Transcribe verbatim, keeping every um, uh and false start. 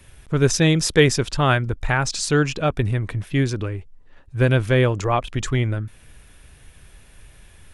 For the same space of time the past surged up in him confusedly, then a veil dropped between them.